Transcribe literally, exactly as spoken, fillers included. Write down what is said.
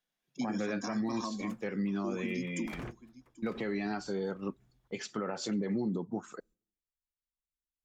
Cuando ya entramos en términos de lo que viene a ser exploración de mundo, uf,